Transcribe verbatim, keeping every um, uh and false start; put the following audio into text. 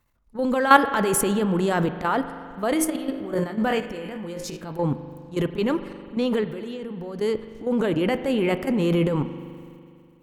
உங்களால் அதை செய்ய முடியாவிட்டால், வரிசையில் ஒரு நண்பரைத் தேட முயற்சிக்கவும். இருப்பினும், நீங்கள் வெளியேறும்போது உங்கள் இடத்தை இழக்க நேரிடும்.